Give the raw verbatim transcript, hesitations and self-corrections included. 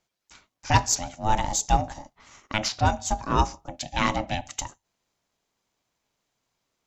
Plötzlich wurde es dunkel, ein Sturm zog auf und die Erde bebte.